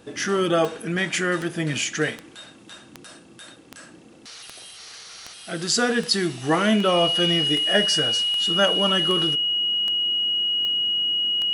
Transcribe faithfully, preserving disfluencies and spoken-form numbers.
True it up, and make sure everything is straight. I've decided to grind off any of the excess so that when I go to the